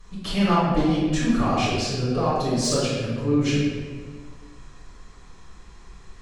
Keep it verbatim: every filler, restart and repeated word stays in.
We cannot be too cautious in adopting such a conclusion.